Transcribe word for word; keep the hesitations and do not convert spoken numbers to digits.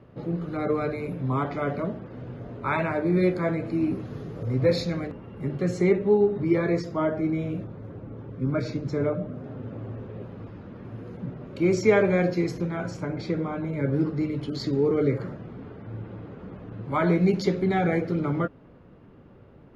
అనుకుంటున్నారు అని మాట్లాడటం ఆయన అవివేకానికి నిదర్శనం. ఎంతసేపు బీఆర్ఎస్ పార్టీని విమర్శించడం, కేసీఆర్ గారు చేస్తున్న సంక్షేమాన్ని అభివృద్ధిని చూసి ఓర్వలేక వాళ్ళు ఎన్ని చెప్పినా రైతులు నమ్మడం.